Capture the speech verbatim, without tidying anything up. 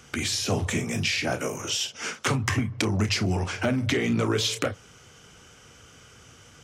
be sulking in shadows. Complete the ritual and gain the respect